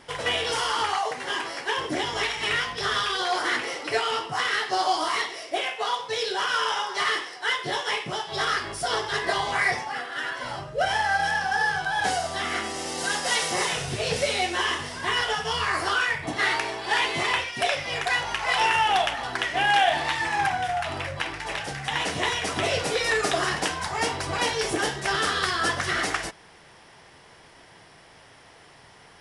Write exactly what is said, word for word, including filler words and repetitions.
Below until they outlaw your Bible. It won't be long until they put locks on the doors. Woo! But they can't keep him out of our heart. They can't keep him from praying. They can't keep you from praising God.